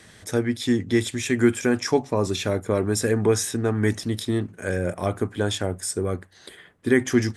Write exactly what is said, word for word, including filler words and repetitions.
Tabii ki geçmişe götüren çok fazla şarkı var. Mesela en basitinden Metin ikinin e, Arka Plan şarkısı bak. Direkt çocuk